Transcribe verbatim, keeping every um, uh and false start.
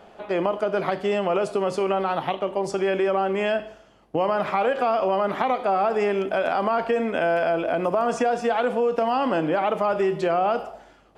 مرقد الحكيم ولست مسؤولا عن حرق القنصلية الإيرانية، ومن حرق ومن حرق هذه الأماكن النظام السياسي يعرفه تماما، يعرف هذه الجهات